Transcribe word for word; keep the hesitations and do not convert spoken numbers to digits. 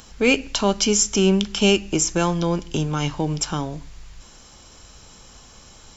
Red Tortoise Steamed Cake is well known in my hometown